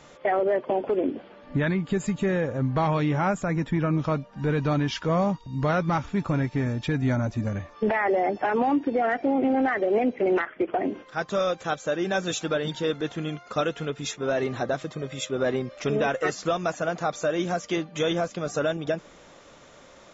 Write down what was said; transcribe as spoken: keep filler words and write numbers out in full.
جواب کنکور میده. یعنی کسی که بهایی هست اگه تو ایران میخواد بره دانشگاه باید مخفی کنه که چه دیانتی داره؟ بله، و ما تو دیانتمون اینو نداره، نمیتونیم مخفی کنیم. حتی تبصره‌ای نذاشته برای اینکه بتونین کارتون رو پیش ببرین، هدفتون رو پیش ببرین؟ چون در اسلام مثلا تبصره‌ای هست که جایی هست که مثلا میگن